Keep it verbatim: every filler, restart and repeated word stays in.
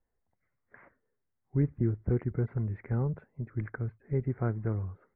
With your thirty percent discount, it will cost eighty-five dollars.